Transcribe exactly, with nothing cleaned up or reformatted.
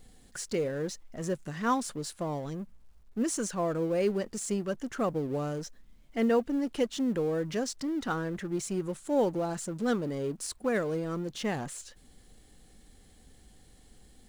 Stairs, as if the house was falling. Missus Hardaway went to see what the trouble was, and opened the kitchen door just in time to receive a full glass of lemonade squarely on the chest.